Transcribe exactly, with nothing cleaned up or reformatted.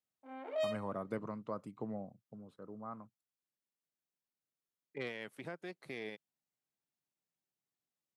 a mejorar de pronto a ti como, como ser humano? Eh, fíjate que